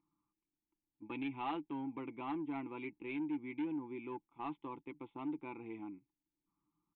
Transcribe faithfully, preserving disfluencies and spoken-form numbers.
ਬਨੀਹਾਲ ਤੋਂ ਬਡਗਾਮ ਜਾਣ ਵਾਲੀ ਟ੍ਰੇਨ ਦੀ ਵੀਡੀਓ ਨੂੰ ਵੀ ਲੋਕ ਖਾਸ ਤੌਰ ਤੇ ਪਸੰਦ ਕਰ ਰਹੇ ਹਨ।